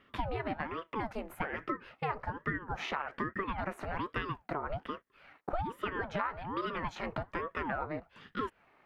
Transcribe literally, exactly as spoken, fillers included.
che mi aveva ipnotizzato e accompagno sciolto con le loro sonorità elettroniche. Qui siamo già nel millenovecentottantanove.